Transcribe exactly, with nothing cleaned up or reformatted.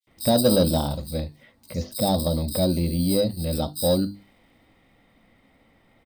L'età delle larve che scavano gallerie nella polvere